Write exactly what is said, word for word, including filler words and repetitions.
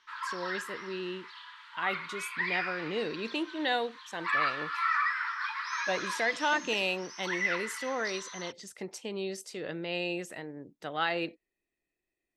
stories that we, I just never knew. You think you know something, but you start talking and you hear these stories and it just continues to amaze and delight.